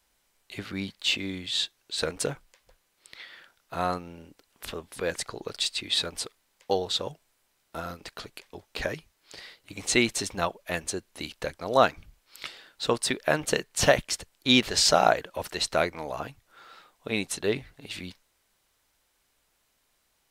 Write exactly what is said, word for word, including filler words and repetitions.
if we choose center, and for vertical let's choose center also, and click OK, you can see it has now entered the diagonal line. So to enter text either side of this diagonal line, all you need to do is you